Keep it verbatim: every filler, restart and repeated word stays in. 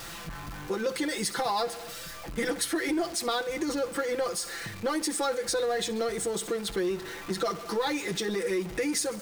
But looking at his card, he looks pretty nuts, man. He does look pretty nuts. ninety-five acceleration, ninety-four sprint speed. He's got great agility, decent